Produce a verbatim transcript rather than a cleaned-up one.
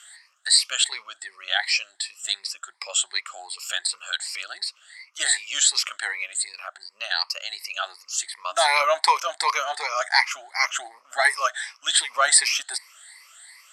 especially with the reaction to things that could possibly cause offence and hurt feelings. Yeah. It's useless comparing anything that happens now to anything other than six months no, ago. No, I'm talking, I'm talking, I'm talking like actual, actual, ra- like literally racist shit that's